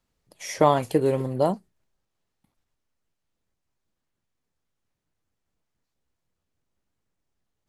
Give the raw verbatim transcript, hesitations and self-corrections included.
Şu anki durumunda.